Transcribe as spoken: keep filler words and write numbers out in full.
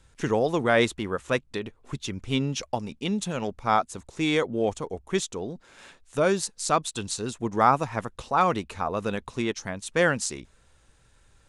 Should all the rays be reflected which impinge on the internal parts of clear water or crystal, those substances would rather have a cloudy colour than a clear transparency.